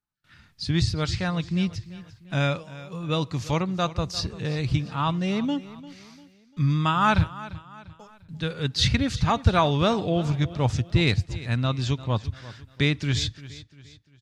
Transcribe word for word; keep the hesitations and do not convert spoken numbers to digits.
Ze wisten waarschijnlijk niet uh, welke vorm dat, dat uh, ging aannemen. Maar de, het schrift had er al wel over geprofeteerd. En dat is ook wat Petrus